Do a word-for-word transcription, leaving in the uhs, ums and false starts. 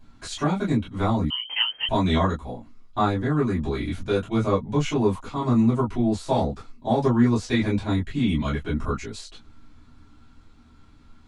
Extravagant value. On the article, I verily believe that with a bushel of common Liverpool salt, all the real estate in Taipei might have been purchased.